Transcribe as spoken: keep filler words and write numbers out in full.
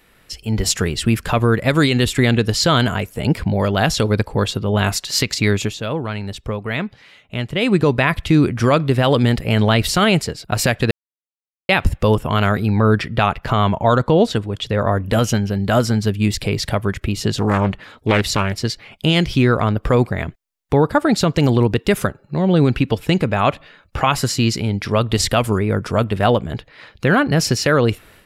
industries. We've covered every industry under the sun, I think, more or less, over the course of the last six years or so running this program. And today we go back to drug development and life sciences, a sector that depth, both on our emerge dot com articles, of which there are dozens and dozens of use case coverage pieces around life sciences, and here on the program. But we're covering something a little bit different. Normally when people think about processes in drug discovery or drug development, they're not necessarily